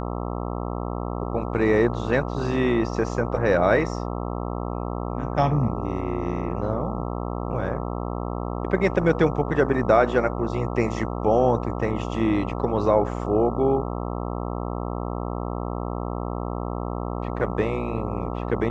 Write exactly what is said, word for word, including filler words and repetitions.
Eu comprei aí duzentos e sessenta reais. Não é caro, não. E não, não é. E pra quem também tem um pouco de habilidade já na cozinha, entende de ponto, entende de, de como usar o fogo, fica bem, fica bem